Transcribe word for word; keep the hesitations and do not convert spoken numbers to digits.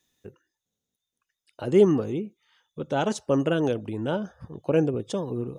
அதே மாதிரி ஒருத்தர் அரெஸ்ட் பண்ணுறாங்க அப்படின்னா குறைந்தபட்சம் ஒரு